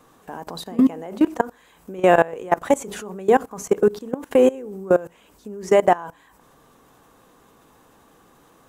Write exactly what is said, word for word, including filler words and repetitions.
faire attention avec un adulte, hein, mais euh, et après c'est toujours meilleur quand c'est eux qui l'ont fait ou euh, qui nous aident à